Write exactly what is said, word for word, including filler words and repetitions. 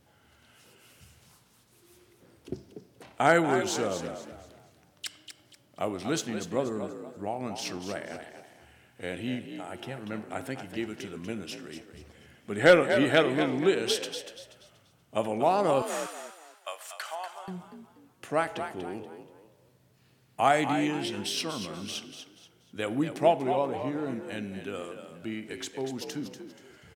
I was um, I was listening to Brother Rollins Surratt, and he, I can't remember, I think he gave it to the ministry, but he had a, he had a little list of a lot of, of common, practical ideas and sermons that we probably ought to hear and, and uh, be exposed to.